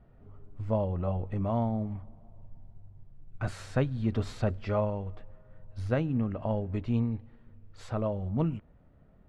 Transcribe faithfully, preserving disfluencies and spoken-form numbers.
والا امام السید السجاد زین العابدین سلام الله